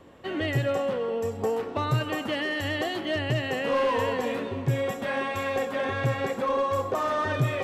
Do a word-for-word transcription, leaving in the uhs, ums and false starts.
मेरो गोपाल जय जय गोविंद जय जय गोपाल